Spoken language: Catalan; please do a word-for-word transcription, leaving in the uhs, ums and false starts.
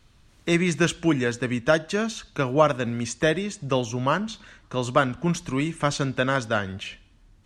He vist despulles d'habitatges que guarden misteris dels humans que els van construir fa centenars d'anys.